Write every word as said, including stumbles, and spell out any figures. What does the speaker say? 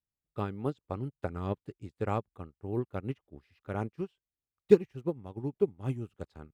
کامہِ منٛز پنُن تناو تہٕ اضطراب کنٹرول کرنٕچ کوٗشش کران چھُس، تیٚلہ چھُس بہٕ مغلوب تہٕ مایوس گژھان۔